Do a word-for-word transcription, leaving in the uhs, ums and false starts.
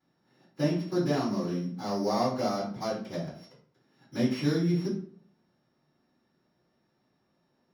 Thanks for downloading our Wow God podcast. Make sure you subscribe.